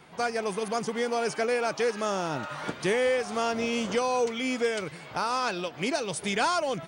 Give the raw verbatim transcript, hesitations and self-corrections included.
Los dos van subiendo a la escalera. Chessman. Chessman y Joe líder. Ah, lo, mira, los tiraron.